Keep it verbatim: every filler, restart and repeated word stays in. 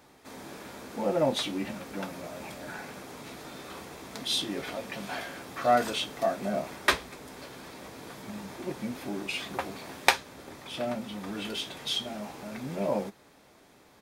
What else do we have going on here? Let's see if I can pry this apart now. I'm looking for little signs of resistance now. I know